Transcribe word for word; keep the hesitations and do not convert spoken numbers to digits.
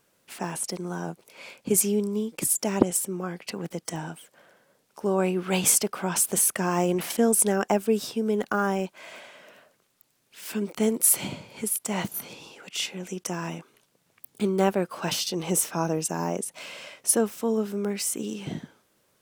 fast in love, his unique status marked with a dove. Glory raced across the sky and fills now every human eye. From thence his death he would surely die, and never question his Father's eyes, so full of mercy,